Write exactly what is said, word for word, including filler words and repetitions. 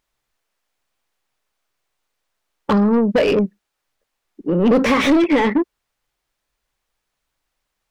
Ờ, vậy một tháng ấy hả?